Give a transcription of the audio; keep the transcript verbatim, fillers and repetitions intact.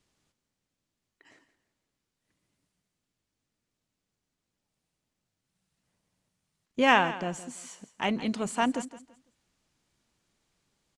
Ja, das ist ein interessantes